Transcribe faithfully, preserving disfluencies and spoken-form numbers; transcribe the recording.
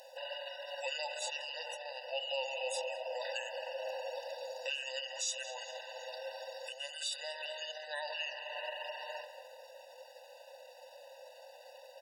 ويغفر لكم والله غفور رحيم. أيها المسلمون، إن الإسلام دين عظيم